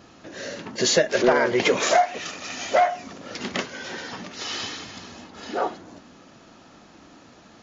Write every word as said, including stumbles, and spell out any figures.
to set the bandage off.